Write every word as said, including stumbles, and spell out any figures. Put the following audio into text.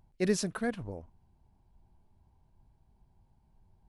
It is incredible.